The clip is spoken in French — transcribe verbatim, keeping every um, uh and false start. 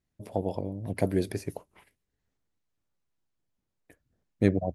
pour avoir euh, un câble U S B-C, quoi. Mais bon.